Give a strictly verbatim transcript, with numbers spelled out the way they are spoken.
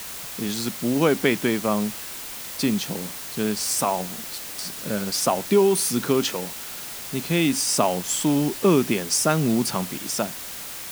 也就是不会被对方进球，就是少呃少丢十颗球，你可以少输 二点三五 场比赛。